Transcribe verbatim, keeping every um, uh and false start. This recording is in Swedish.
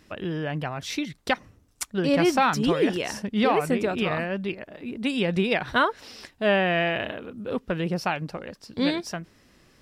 i en gammal kyrka. Vid är Kaserntorget. Det det? Ja, det, det, är, det, det är det. Ja. Uh, uppe vid Kaserntorget. Mm. Sen